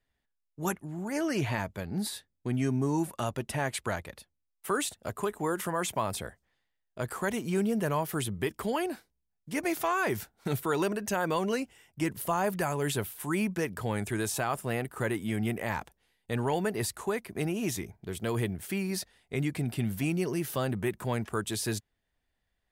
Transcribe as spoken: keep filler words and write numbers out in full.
What really happens when you move up a tax bracket? First, a quick word from our sponsor. A credit union that offers Bitcoin? Give me five. For a limited time only, get five dollars of free Bitcoin through the Southland Credit Union app. Enrollment is quick and easy. There's no hidden fees, and you can conveniently fund Bitcoin purchases.